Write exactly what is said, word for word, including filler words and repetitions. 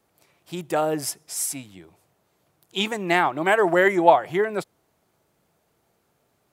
He does see you. Even now, no matter where you are, here in the